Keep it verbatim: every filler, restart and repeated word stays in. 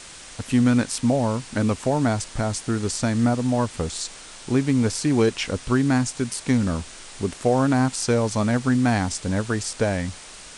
A few minutes more, and the foremast passed through the same metamorphosis, leaving the Sea Witch a three-masted schooner, with fore and aft sails on every mast and every stay.